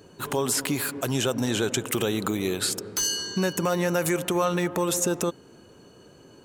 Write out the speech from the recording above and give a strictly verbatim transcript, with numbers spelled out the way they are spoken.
polskich, ani żadnej rzeczy, która jego jest. Netmania na wirtualnej Polsce to